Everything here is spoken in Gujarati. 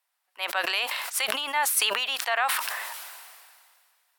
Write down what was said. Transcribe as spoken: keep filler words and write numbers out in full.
ને પગલે સિડનીના સીબીડી તરફ